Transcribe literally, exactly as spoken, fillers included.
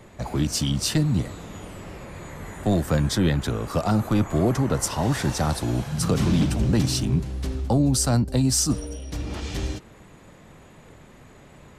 回几千年。部分志愿者和安徽亳州的曹氏家族测出了一种类型 O 三 A 四。